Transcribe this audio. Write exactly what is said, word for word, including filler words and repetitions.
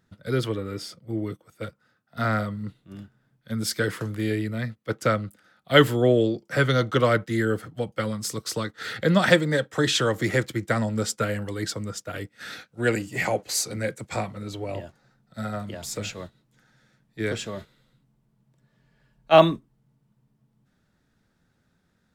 it is what it is. We'll work with it. Um, mm. And just go from there, you know. But um, overall, having a good idea of what balance looks like and not having that pressure of we have to be done on this day and release on this day really helps in that department as well. Yeah, um, yeah so, for sure. Yeah, for sure. Um.